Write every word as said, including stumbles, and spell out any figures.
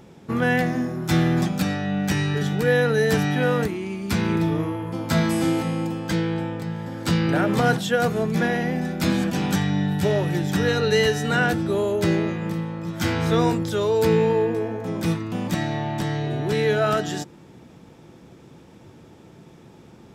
Man, his will is pure evil. Not much of a man, for his will is not gold. So I'm told we are just